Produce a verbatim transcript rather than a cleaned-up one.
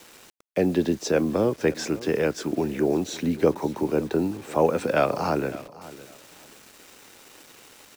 Ende Dezember wechselte er zu Unionsligakonkurrenten VfR Aalen.